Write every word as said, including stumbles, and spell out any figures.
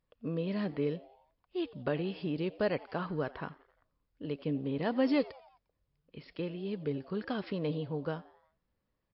میرا دل ایک بڑے ہیرے پر اٹکا ہوا تھا، لیکن میرا بجٹ اس کے لیے بالکل کافی نہیں ہوگا۔